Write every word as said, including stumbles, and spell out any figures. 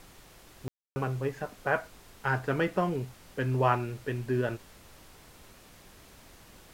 มันไว้สักแป๊บอาจจะไม่ต้องเป็นวันเป็นเดือน